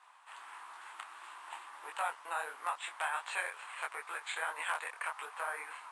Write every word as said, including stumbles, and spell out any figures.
We don't know much about it, so we've literally only had it a couple of days.